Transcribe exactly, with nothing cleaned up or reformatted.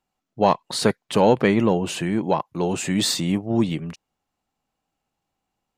或食左俾老鼠或老鼠屎污染